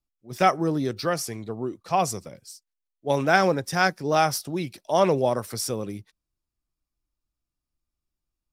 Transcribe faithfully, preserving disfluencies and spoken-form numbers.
without really addressing the root cause of this. Well, now an attack last week on a water facility